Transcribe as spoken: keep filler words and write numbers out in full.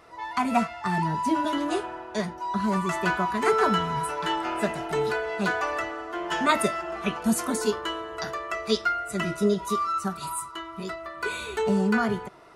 あれだ、あの、順番にね、うん、お話ししていこうかなと思います。そうだったね。はい。まず、はい、年越し。あ、はい、さんじゅういちにち、そうです。はい。えー、森と、